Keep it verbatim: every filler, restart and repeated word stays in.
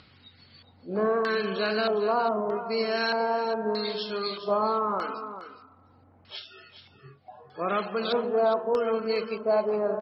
ما أنزل الله بها من سلطان. ورب العزة يقول في كتابه